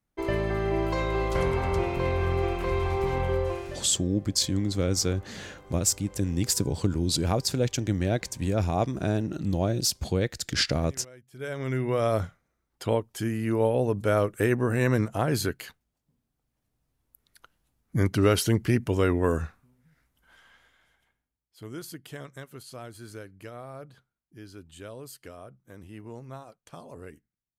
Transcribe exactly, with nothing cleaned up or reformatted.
So, beziehungsweise was geht denn nächste Woche los? Ihr habt es vielleicht schon gemerkt, wir haben ein neues Projekt gestartet. Today I'm going to uh, talk to you all about Abraham and Isaac. Interesting people they were. So this account emphasizes that God is a jealous God and he will not tolerate